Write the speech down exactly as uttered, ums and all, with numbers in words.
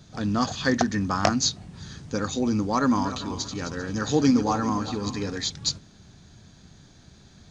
enough hydrogen bonds that are holding the water molecules together, and they're holding the water molecules together